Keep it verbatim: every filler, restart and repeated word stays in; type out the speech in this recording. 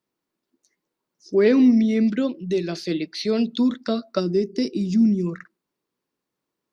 Fue un miembro de la selección turca cadete y júnior.